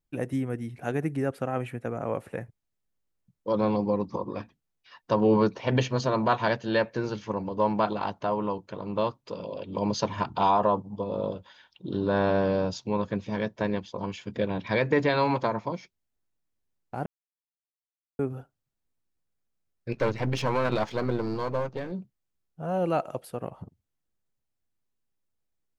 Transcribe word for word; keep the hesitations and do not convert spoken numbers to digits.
القديمه دي. الحاجات الجديده بصراحه مش متابعه أوي افلام. ولا انا برضه والله. طب وبتحبش مثلا بقى الحاجات اللي هي بتنزل في رمضان بقى، العتاولة والكلام دوت، آه، اللي هو مثلا حق عرب، آه، لا اسمه ده، كان في حاجات تانية بصراحة مش فاكرها الحاجات ديت يعني، هو ما تعرفهاش. عارف. انت ما بتحبش عموما الافلام اللي من النوع دوت يعني؟ آه لا بصراحه.